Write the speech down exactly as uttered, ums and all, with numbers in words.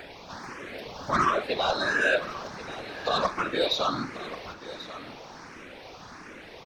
Al final, eh, todos los partidos son, todos los partidos son